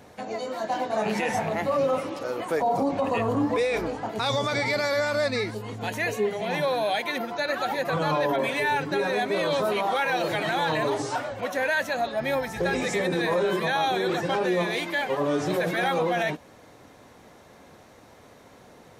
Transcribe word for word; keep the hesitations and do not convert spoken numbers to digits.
Perfecto. Bien, ¿algo más que quiera agregar, Denis? Así es, como digo, hay que disfrutar esta fiesta, tarde familiar, tarde de amigos y jugar a los carnavales, ¿no? Muchas gracias a los amigos visitantes que vienen de la ciudad o de otras partes de Ica. Nos esperamos para